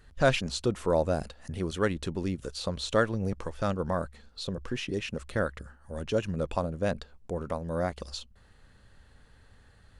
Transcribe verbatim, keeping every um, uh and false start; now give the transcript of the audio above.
Passion stood for all that, and he was ready to believe that some startlingly profound remark, some appreciation of character, or a judgment upon an event bordered on the miraculous.